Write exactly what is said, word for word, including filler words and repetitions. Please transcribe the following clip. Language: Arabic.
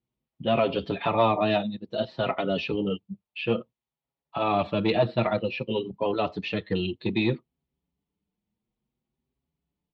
درجة الحرارة يعني بتأثر على شغل الش... آه فبيأثر على شغل المقاولات بشكل كبير.